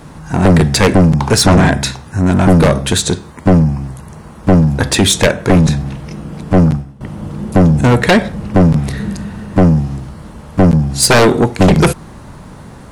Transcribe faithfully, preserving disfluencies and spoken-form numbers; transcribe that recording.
and I could take this one out, and then I've got just a, a two-step beat. Okay, so we'll keep the